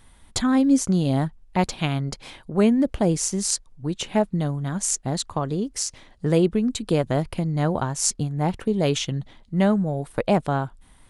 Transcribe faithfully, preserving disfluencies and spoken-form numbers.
Time is near at hand when the places which have known us as colleagues, labouring together, can know us in that relation no more forever.